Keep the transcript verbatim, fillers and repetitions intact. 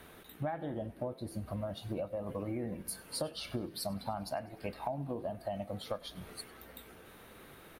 Rather than purchasing commercially available units, such groups sometimes advocate home-built antenna constructions.